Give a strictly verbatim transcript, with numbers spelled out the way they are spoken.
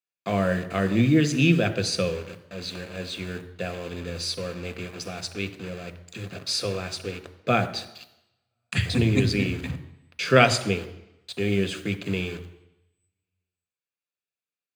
our our New Year's Eve episode as you're as you're downloading this, or maybe it was last week and you're like, dude, that was so last week. But it's New Year's Eve. Trust me, it's New Year's freaking Eve.